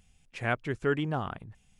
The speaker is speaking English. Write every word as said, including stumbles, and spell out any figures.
Chapter thirty-nine.